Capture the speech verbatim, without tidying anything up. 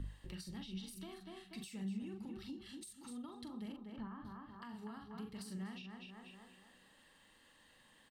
personnage, et j'espère que tu as mieux compris ce qu'on entendait par avoir des personnages